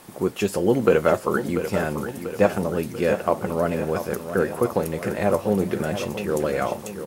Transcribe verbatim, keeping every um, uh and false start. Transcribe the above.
with just a little bit of effort, you can definitely get up and running with it very quickly, and it can add a whole new dimension to your layout.